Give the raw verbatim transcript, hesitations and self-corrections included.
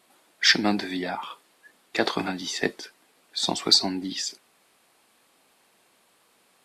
Chemin de Viard, quatre-vingt-dix-sept, cent soixante-dix